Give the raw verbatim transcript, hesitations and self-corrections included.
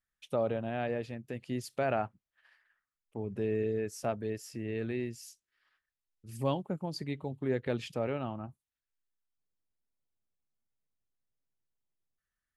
história, né? Aí a gente tem que esperar, poder saber se eles vão conseguir concluir aquela história ou não, né?